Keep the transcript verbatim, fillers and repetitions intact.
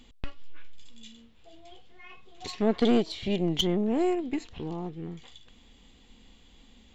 смотреть фильм джейн эйр бесплатно